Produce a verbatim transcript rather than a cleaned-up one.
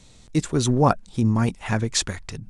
It was what he might have expected.